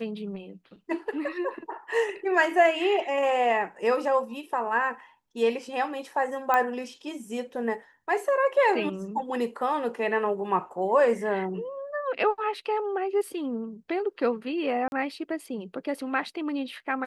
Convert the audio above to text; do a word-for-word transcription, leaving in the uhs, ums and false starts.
arrependimento. Mas aí, é, eu já ouvi falar que eles realmente fazem um barulho esquisito, né? Mas será que é eles se Sim. comunicando, querendo alguma coisa? Não, eu acho que é mais assim, pelo que eu vi, é mais tipo assim, porque assim, o macho tem mania de ficar